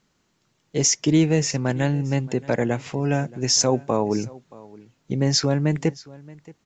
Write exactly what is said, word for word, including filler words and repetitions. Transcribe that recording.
Escribe semanalmente para la Folha de São Paulo y mensualmente